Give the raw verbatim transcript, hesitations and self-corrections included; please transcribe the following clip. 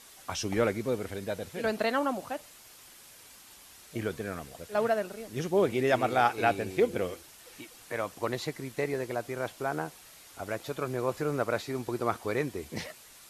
Ha subido al equipo de preferente a tercera. Lo entrena una mujer. Y lo entrena una mujer. Laura del Río. Yo supongo que quiere llamar y, la, la y, atención, pero... Y, pero con ese criterio de que la Tierra es plana, habrá hecho otros negocios donde habrá sido un poquito más coherente.